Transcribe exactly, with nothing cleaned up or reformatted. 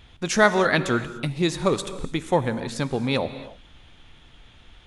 The traveler entered, and his host put before him a simple meal.